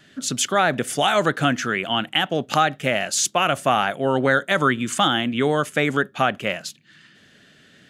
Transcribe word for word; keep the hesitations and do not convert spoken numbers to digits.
Subscribe to Flyover Country on Apple Podcasts, Spotify, or wherever you find your favorite podcast.